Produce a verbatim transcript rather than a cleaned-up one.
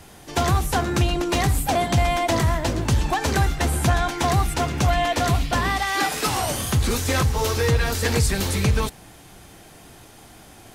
Tú te apoderas de mis sentidos.